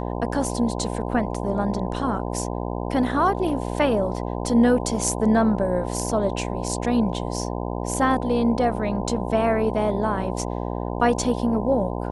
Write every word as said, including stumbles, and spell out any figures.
accustomed to frequent the London parks, can hardly have failed to notice the number of solitary strangers, sadly endeavouring to vary their lives by taking a walk